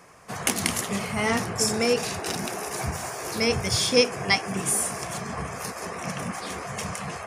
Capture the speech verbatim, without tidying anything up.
You have to make make the shape like this.